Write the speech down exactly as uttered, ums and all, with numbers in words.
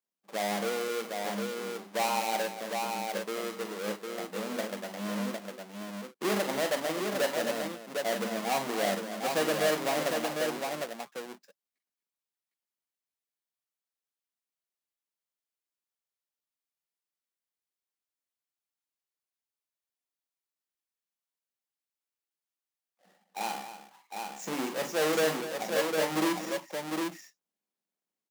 Trabaré, trabaré, bar, bar, y recomiendo también ir a determinados lugares. No sé qué es el lugar que más te gusta. Ah, ah, sí, es seguro, es seguro en gris, en gris.